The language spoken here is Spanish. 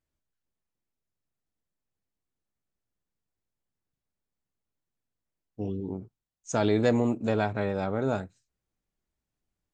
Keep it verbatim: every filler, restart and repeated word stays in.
Mm, Salir de, mun- de la realidad, ¿verdad?